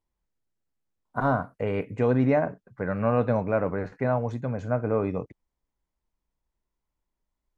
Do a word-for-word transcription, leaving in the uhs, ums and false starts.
Ah, eh, yo diría, pero no lo tengo claro, pero es que en algún sitio me suena que lo he oído.